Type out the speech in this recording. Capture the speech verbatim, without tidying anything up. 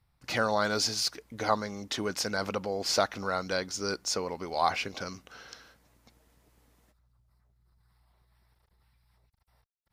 Carolinas is coming to its inevitable second round exit, so it'll be Washington.